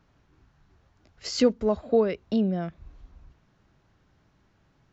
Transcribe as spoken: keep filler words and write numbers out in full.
все плохое имя